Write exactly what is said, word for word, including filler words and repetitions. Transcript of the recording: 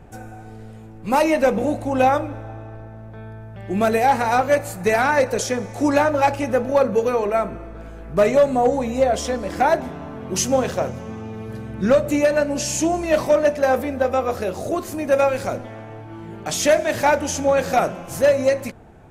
מה ידברו כולם? ומלאה הארץ דעה את השם. כולם רק ידברו על בורא עולם. ביום ההוא יהיה השם אחד ושמו אחד. לא תהיה לנו שום יכולת להבין דבר אחר, חוץ מדבר אחד. השם אחד ושמו אחד. זה יהיה תיקון.